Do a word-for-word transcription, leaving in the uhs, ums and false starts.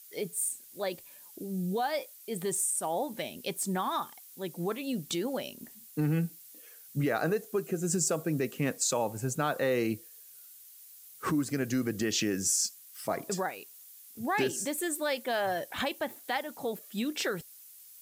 it's like, what is this solving? It's not. Like, what are you doing? Mm-hmm. Yeah, and it's because this is something they can't solve. This is not a who's going to do the dishes fight. Right. Right. This, this is like a hypothetical future.